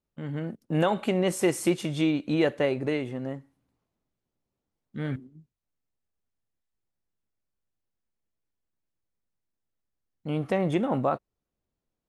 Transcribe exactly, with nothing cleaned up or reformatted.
Uhum. Não que necessite de ir até a igreja, né? Uhum. Entendi, não, bacana.